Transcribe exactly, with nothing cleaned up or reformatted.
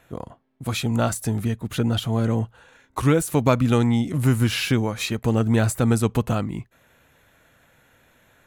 W osiemnastym wieku przed naszą erą Królestwo Babilonii wywyższyło się ponad miasta Mezopotamii.